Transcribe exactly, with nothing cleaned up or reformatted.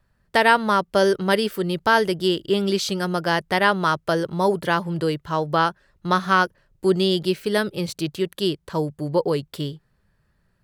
ꯇꯔꯥꯃꯥꯄꯜ ꯃꯔꯤꯐꯨꯅꯤꯄꯥꯜꯗꯒꯤ ꯢꯪ ꯂꯤꯁꯤꯡ ꯑꯃꯒ ꯇꯔꯥꯃꯥꯄꯜ ꯃꯧꯗ꯭ꯔꯥꯍꯨꯝꯗꯣꯢ ꯐꯥꯎꯕ ꯃꯍꯥꯛ ꯄꯨꯅꯦꯒꯤ ꯐꯤꯜꯂꯝ ꯏꯟꯁꯇꯤꯇ꯭ꯌꯨꯠꯀꯤ ꯊꯧꯄꯨꯕ ꯑꯣꯏꯈꯤ꯫